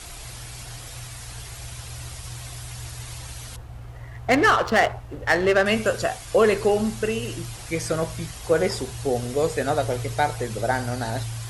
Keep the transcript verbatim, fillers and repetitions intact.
Eh no, cioè, allevamento, cioè, o le compri che sono piccole, suppongo, se no da qualche parte dovranno nascere.